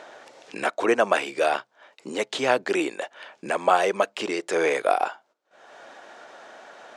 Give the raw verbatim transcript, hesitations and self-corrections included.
na kũrĩ na mahiga, nyeki ya green na maĩ makirĩte wega.